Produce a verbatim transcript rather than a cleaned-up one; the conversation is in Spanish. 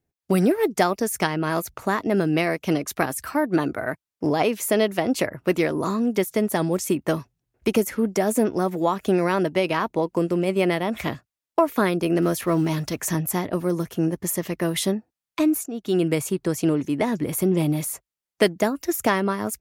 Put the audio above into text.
When you're a Delta SkyMiles Platinum American Express card member, life's an adventure with your long-distance amorcito. Because who doesn't love walking around the Big Apple con tu media naranja? Or finding the most romantic sunset overlooking the Pacific Ocean? And sneaking in besitos inolvidables in Venice. The Delta SkyMiles